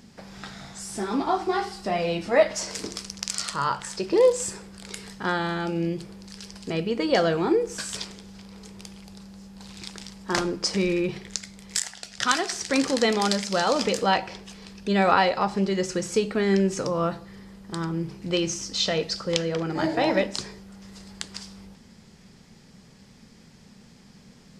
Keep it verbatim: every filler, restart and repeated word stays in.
Some of my favourite heart stickers. Um, maybe the yellow ones. Um, to kind of sprinkle them on as well, a bit like, you know, I often do this with sequins, or um, these shapes clearly are one of my favourites.